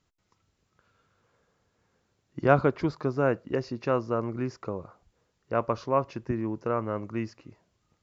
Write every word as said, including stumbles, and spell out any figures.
Я хочу сказать, я сейчас за английского. Я пошла в четыре утра на английский.